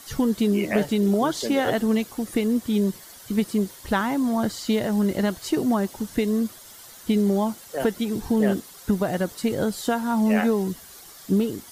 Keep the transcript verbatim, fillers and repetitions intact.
hun, din, ja, hvis din mor siger, at hun ikke kunne finde din, hvis din plejemor siger, at hun adoptivmor ikke kunne finde din mor, ja. fordi hun, ja. du var adopteret, så har hun ja. jo ment